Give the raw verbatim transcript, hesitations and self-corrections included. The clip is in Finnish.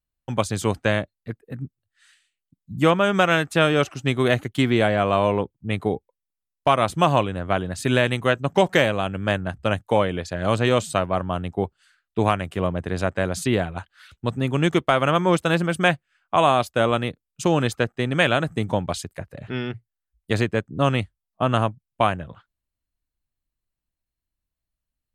kompassin suhteen, että et, joo, mä ymmärrän, että se on joskus niinku ehkä kiviajalla ollut niinku paras mahdollinen väline. Silleen, niinku, että no kokeillaan nyt mennä tuonne koilliseen. On se jossain varmaan niinku tuhannen kilometrin säteellä siellä. Mutta niinku nykypäivänä mä muistan esimerkiksi me ala-asteella niin suunnistettiin, niin meillä annettiin kompassit käteen. Mm. Ja sitten, että no niin, annahan painella.